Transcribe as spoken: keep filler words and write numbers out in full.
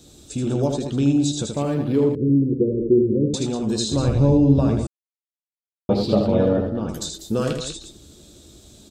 If you know what it means to find your dream, I've been waiting on this my whole life. Stuff like that. Night, night.